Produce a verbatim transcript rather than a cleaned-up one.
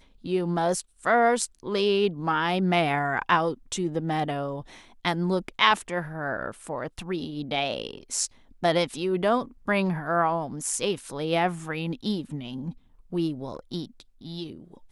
You must first lead my mare out to the meadow and look after her for three days. But if you don't bring her home safely every evening, we will eat you."